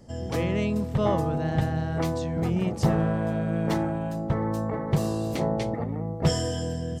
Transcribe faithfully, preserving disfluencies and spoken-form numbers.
waiting for them to return.